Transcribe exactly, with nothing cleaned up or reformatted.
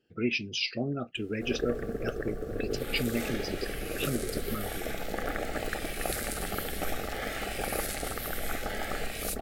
vibration strong enough to register from earthquake detection mechanisms hundreds of miles away.